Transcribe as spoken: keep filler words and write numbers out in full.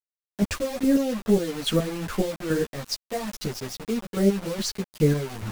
A twelve-year-old boy was riding toward her as fast as his big gray horse could carry him.